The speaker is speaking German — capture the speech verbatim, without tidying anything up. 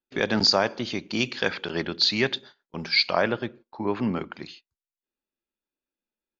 werden seitliche G-Kräfte reduziert und steilere Kurven möglich.